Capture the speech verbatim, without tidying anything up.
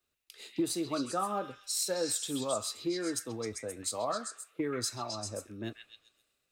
You see, when God says to us, here is the way things are, here is how I have meant